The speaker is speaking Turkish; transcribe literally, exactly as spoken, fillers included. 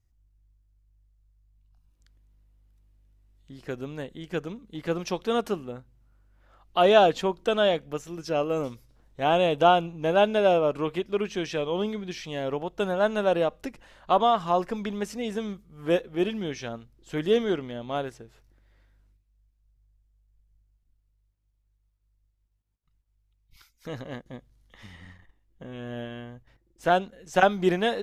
İlk adım ne? İlk adım, ilk adım çoktan atıldı. Ayağa çoktan ayak basıldı Çağla Hanım. Yani daha neler neler var. Roketler uçuyor şu an. Onun gibi düşün yani. Robotta neler neler yaptık. Ama halkın bilmesine izin ve- verilmiyor şu an. Söyleyemiyorum ya maalesef. Ee, sen sen birine